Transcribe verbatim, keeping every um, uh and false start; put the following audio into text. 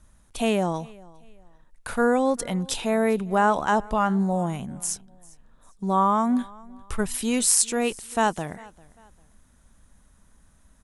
Tail, curled and carried well up on loins. Long, profuse straight feather.